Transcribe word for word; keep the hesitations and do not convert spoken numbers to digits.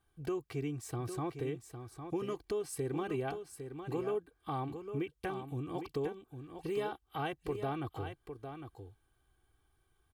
ᱫᱚ ᱠᱤᱨᱤᱧ ᱥᱟᱶ ᱥᱟᱶᱛᱮ ᱩᱱ ᱚᱠᱛᱚ ᱥᱮᱨᱢᱟ ᱨᱮᱭᱟᱜ ᱜᱚᱞᱚᱰ ᱟᱢ ᱢᱤᱫᱴᱟᱝ ᱩᱱ ᱚᱠᱛᱚ ᱨᱮᱭᱟᱜ ᱟᱭ ᱯᱨᱚᱫᱟᱱ ᱟᱠᱚ᱾